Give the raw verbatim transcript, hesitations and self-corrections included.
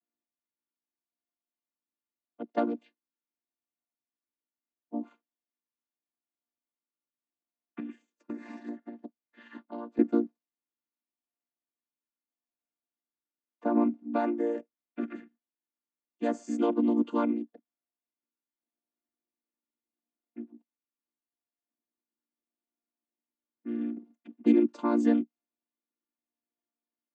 Hatta bak. Of. Afiyet olsun. Tamam, ben de ya sizin orada nohut var mıydı? Hmm, benim taze